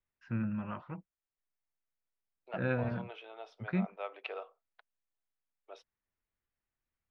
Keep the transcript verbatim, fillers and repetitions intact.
سمن مرة أخرى. لا، ما آه، اظنش ان انا سمعت أوكي. عن ده قبل كده. بس